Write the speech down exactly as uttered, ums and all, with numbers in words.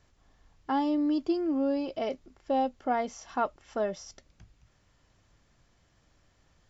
I am meeting Ruie at FairPrice Hub first